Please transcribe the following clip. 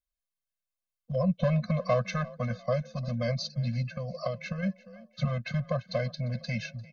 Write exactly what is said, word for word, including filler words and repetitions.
One Tongan archer qualified for the men's individual archery through a tripartite invitation.